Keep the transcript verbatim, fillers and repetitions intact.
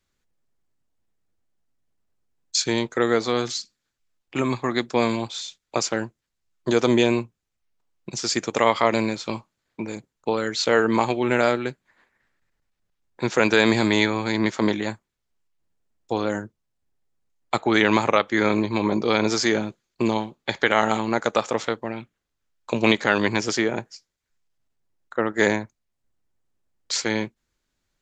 Sí, creo que eso es lo mejor que podemos hacer. Yo también necesito trabajar en eso, de poder ser más vulnerable en frente de mis amigos y mi familia, poder acudir más rápido en mis momentos de necesidad, no esperar a una catástrofe para comunicar mis necesidades. Creo que sí,